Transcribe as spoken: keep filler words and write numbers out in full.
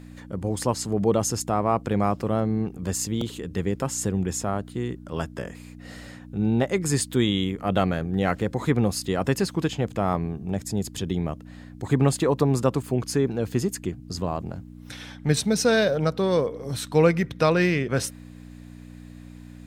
Bohuslav Svoboda se stává primátorem ve svých sedmdesáti devíti letech. Neexistují, Adame, nějaké pochybnosti. A teď se skutečně ptám, nechci nic předjímat. Pochybnosti o tom, zda tu funkci fyzicky zvládne? My jsme se na to s kolegy ptali ve